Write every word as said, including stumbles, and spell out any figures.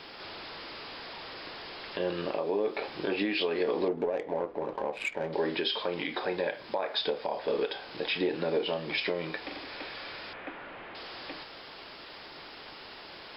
And I look, there's usually a little black mark going across the string where you just clean you clean that black stuff off of it that you didn't know that was on your string.